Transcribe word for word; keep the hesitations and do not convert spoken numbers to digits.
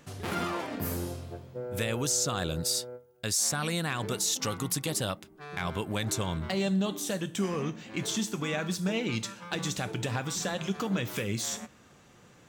There was silence. As Sally and Albert struggled to get up, Albert went on. I am not sad at all. It's just the way I was made. I just happened to have a sad look on my face.